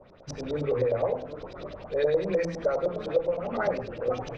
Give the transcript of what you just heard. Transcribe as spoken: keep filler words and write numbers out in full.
segundo real, é, e nesse caso eu preciso pagar mais. Então,